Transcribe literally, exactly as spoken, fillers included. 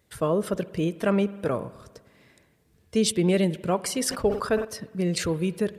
Fall von der Petra mitgebracht. Die ist bei mir in der Praxis gehockt, weil schon wieder